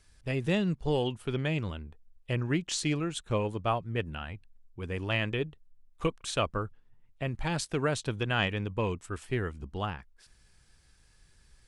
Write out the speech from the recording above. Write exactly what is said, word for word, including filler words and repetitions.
They then pulled for the mainland and reached Sealer's Cove about midnight, where they landed, cooked supper, and passed the rest of the night in the boat for fear of the blacks.